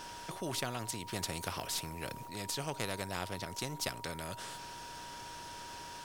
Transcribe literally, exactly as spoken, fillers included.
互相让自己变成一个好新人。也之后可以再跟大家分享。今天讲的呢，